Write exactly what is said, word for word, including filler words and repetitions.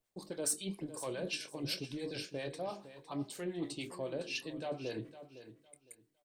Er besuchte das Eton College und studierte später am Trinity College in Dublin.